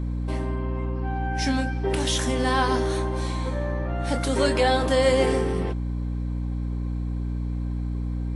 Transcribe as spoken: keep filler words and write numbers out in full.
Je me cacherai là à te regarder.